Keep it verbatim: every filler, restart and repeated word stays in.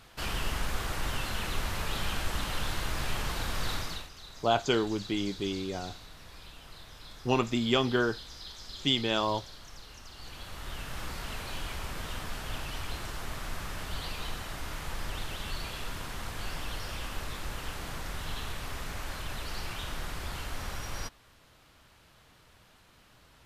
Laughter would be the uh, one of the younger female